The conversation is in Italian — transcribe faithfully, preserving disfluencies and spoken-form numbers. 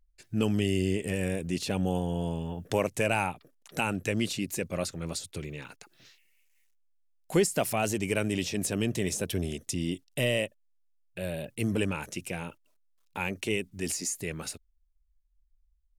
non mi eh, diciamo porterà tante amicizie, però secondo me va sottolineata. Questa fase di grandi licenziamenti negli Stati Uniti è eh, emblematica anche del sistema.